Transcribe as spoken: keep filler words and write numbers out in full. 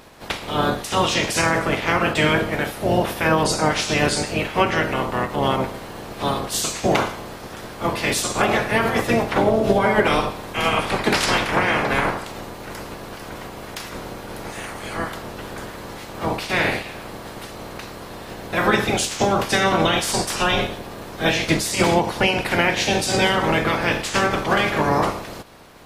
uh, tells you exactly how to do it, and if all fails actually has an eight hundred number on um, support. Okay, so I got everything all wired up, uh, hooking to my ground now. There we are. Okay. Everything's torqued down nice and tight. As you can see, all clean connections in there. I'm going to go ahead and turn the breaker on.